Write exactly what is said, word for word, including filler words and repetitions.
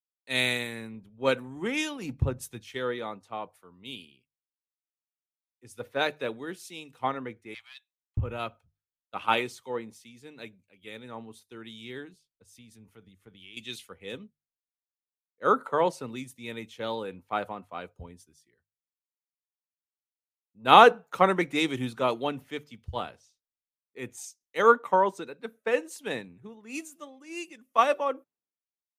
And what really puts the cherry on top for me is the fact that we're seeing Connor McDavid put up the highest scoring season again in almost thirty years, a season for the for the ages for him. Erik Karlsson leads the N H L in five on five points this year. Not Connor McDavid, who's got one fifty plus. It's Erik Karlsson, a defenseman who leads the league in five on